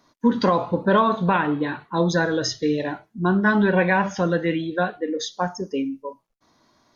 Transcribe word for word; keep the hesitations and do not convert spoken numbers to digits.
Purtroppo però sbaglia a usare la sfera, mandando il ragazzo alla deriva dello spazio-tempo.